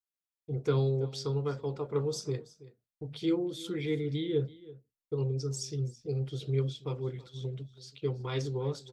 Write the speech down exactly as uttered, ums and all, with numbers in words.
Então, opção não vai faltar para você. O que eu sugeriria, pelo menos assim, um dos meus favoritos, um dos que eu mais gosto,